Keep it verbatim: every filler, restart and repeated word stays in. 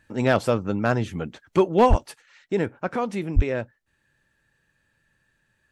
something else other than management. But what? You know, I can't even be a